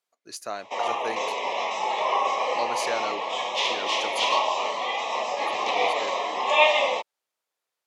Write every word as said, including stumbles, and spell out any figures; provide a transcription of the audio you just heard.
this time, because I think obviously I know you know Jota got a couple of goals good.